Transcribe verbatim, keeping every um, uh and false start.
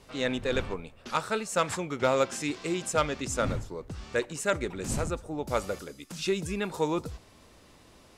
კიანი ტელეფონი ახალი Samsung Galaxy A thirteen-ის სანაცვლოდ და ისარგებლე საზაფხულო ფასდაკლებით. შეიძინე მხოლოდ